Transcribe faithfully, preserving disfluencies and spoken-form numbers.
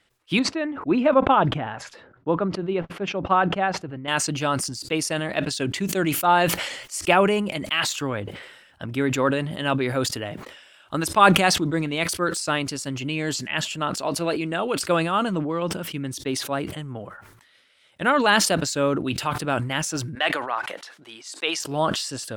Houston, we have a podcast. Welcome to the official podcast of the NASA Johnson Space Center, episode two thirty-five, Scouting an Asteroid. I'm Gary Jordan, and I'll be your host today. On this podcast, we bring in the experts, scientists, engineers, and astronauts, all to let you know what's going on in the world of human spaceflight and more. In our last episode, we talked about NASA's Mega Rocket, the Space Launch System,